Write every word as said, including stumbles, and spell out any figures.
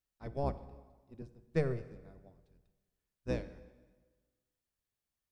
I wanted it. It is the very thing I wanted. There.